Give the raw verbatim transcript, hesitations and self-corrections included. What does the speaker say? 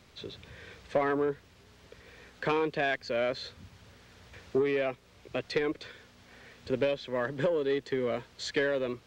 Farmer contacts us. We uh, attempt to the best of our ability to uh, scare them